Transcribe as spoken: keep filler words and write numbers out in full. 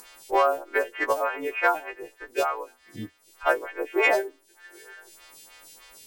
وباعتبارها هي شاهدة في الدعوة. هاي واحدة. اثنين،